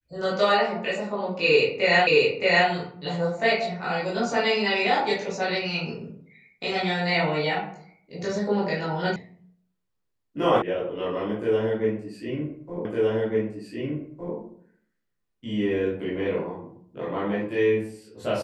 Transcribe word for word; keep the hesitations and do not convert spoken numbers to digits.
No todas las empresas como que te dan, que te dan las dos fechas. Algunos salen en Navidad y otros salen en, en Año Nuevo, ¿ya? Entonces como que no, no. No, ya, normalmente dan el veinticinco, te dan el veinticinco y el primero, vamos. Normalmente es, o sea,